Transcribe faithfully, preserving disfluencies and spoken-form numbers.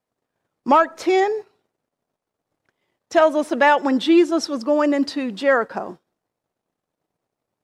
Mark ten tells us about when Jesus was going into Jericho.